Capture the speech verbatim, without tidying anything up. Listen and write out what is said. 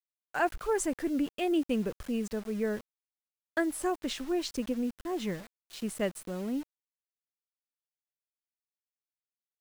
Of course I couldn't be anything but pleased over your unselfish wish to give me pleasure, she said slowly.